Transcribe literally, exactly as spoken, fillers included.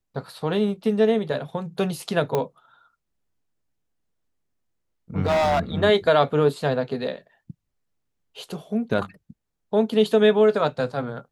なんかそれに似てんじゃねみたいな、本当に好きな子うんがいうんうん。ないからアプローチしないだけで、人、本だ、本気で一目惚れとかあったら多分、